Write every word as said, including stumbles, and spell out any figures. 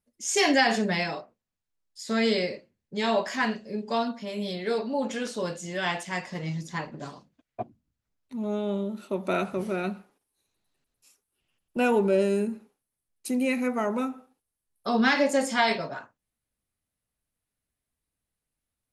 现在是没有，所以你要我看，嗯光凭你肉目之所及来猜，肯定是猜不到。嗯，好吧，好吧，那我们今天还玩吗？哦我们还可以再猜一个吧。